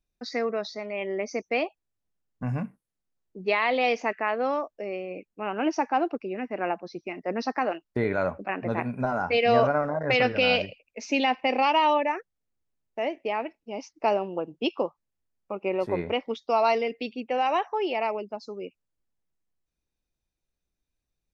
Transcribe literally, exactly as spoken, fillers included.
euros en el ese pe, uh-huh. ya le he sacado, eh, bueno, no le he sacado porque yo no he cerrado la posición, entonces no he sacado nada. Sí, claro. Para empezar. No, nada. Pero, nada, pero que nada, si la cerrara ahora, ¿sabes? Ya, ya he sacado un buen pico, porque lo sí. compré justo abajo el piquito de abajo y ahora ha vuelto a subir.